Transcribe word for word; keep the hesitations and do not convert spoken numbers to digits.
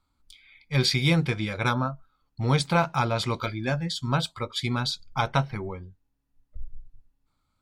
El siguiente diagrama muestra a las localidades más próximas a Tazewell.